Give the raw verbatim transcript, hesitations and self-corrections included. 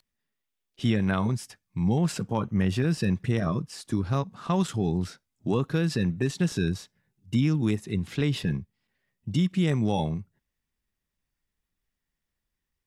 He announced more support measures and payouts to help households, workers and businesses deal with inflation. D P M Wong